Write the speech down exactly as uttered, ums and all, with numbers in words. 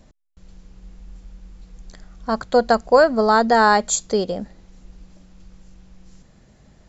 а кто такой влада а четыре